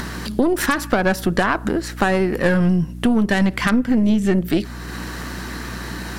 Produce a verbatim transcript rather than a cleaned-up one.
unfassbar, dass du da bist, weil ähm, du und deine Company sind weg.